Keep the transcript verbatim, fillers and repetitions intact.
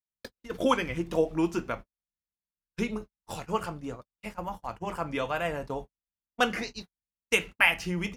จะพูดยังไงให้โจ๊กรู้สึกแบบเฮ้ยมึงขอโทษคำเดียวแค่คำว่าขอโทษคำเดียวก็ได้นะโจ๊กมันคืออีกเจ็ดแปดชีวิต